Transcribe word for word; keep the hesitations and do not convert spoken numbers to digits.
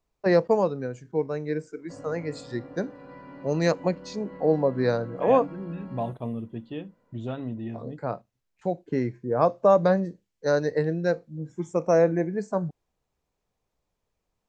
da yapamadım yani. Çünkü oradan geri Sırbistan'a geçecektim. Onu yapmak için olmadı yani. Ama Beğendin mi Balkanları peki? Güzel miydi gezmek? kanka çok keyifli. Hatta ben yani elimde bu fırsatı ayarlayabilirsem